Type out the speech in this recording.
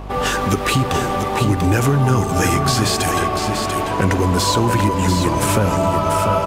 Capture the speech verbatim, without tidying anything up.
The people who would never know they existed. And when the Soviet Union fell,